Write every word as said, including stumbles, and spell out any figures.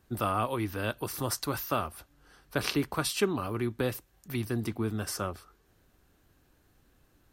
dda oedd e wythnos diwethaf, felly cwestiwn mawr yw beth fydd yn digwydd nesaf.